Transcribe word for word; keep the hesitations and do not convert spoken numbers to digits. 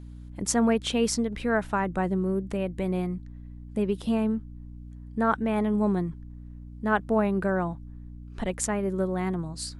In some way chastened and purified by the mood they had been in, they became not man and woman, not boy and girl, but excited little animals.